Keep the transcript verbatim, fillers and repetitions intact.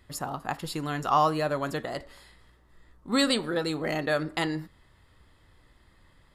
herself after she learns all the other ones are dead. Really, really random. And